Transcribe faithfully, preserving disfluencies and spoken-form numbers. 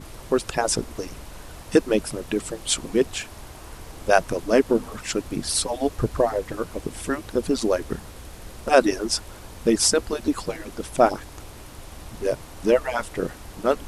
or tacitly, it makes no difference which, that the laborer should be sole proprietor of the fruit of his labor. That is, they simply declared the fact that thereafter none